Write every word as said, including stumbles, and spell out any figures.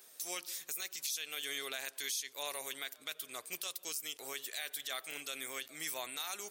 volt. Ez nekik is egy nagyon jó lehetőség arra, hogy meg be tudnak mutatkozni, hogy el tudják mondani, hogy mi van náluk.